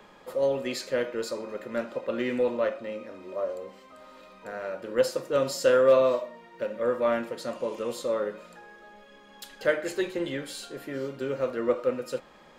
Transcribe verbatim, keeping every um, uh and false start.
Of all of these characters, I would recommend Papalymo, Lightning, and Lyle. Uh, the rest of them, Sarah and Irvine, for example, those are characters they can use if you do have their weapon, et cetera.